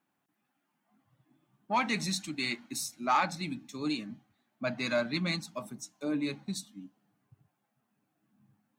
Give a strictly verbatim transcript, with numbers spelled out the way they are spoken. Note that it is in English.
What exists today is largely Victorian, but there are remains of its earlier history.